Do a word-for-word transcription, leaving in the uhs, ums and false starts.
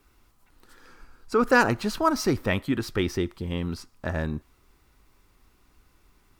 So with that, I just want to say thank you to Space Ape Games, and